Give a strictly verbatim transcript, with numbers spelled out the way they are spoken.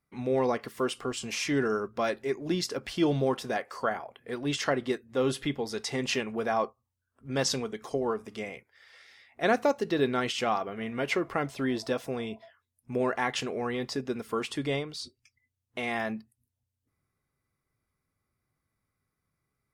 more like a first-person shooter, but at least appeal more to that crowd. At least try to get those people's attention without messing with the core of the game. And I thought they did a nice job. I mean, Metroid Prime three is definitely more action-oriented than the first two games, and